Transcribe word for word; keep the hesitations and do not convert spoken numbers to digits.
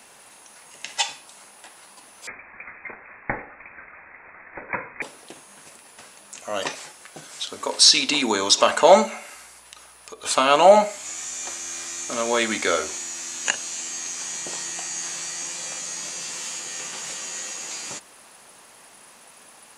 Right, so I've got the C D wheels back on, put the fan on, and away we go.